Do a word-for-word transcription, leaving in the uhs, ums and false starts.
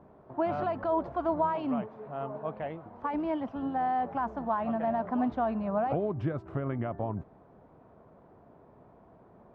Where um, shall I go for the wine? Right, um, okay. Find me a little uh, glass of wine okay. and then I'll come and join you, all right? Or just filling up on...